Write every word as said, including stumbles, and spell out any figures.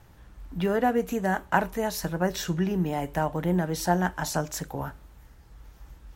Joera beti da artea zerbait sublimea eta gorena bezala azaltzekoa.